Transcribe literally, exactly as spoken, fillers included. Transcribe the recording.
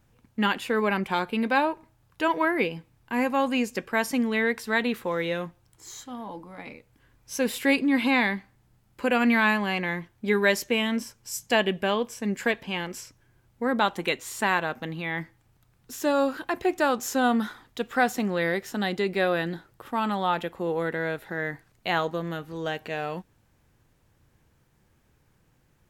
Not sure what I'm talking about? Don't worry. I have all these depressing lyrics ready for you. So great. So straighten your hair. Put on your eyeliner, your wristbands, studded belts, and trip pants. We're about to get sad up in here. So I picked out some depressing lyrics, and I did go in chronological order of her album of Let Go.